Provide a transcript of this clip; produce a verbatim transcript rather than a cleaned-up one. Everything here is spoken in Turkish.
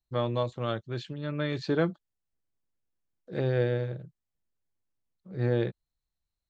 Ben ondan sonra arkadaşımın yanına geçerim. Ee, e,